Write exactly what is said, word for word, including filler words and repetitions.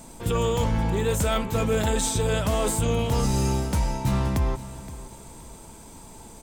تو میرسم تا بهشت آسون.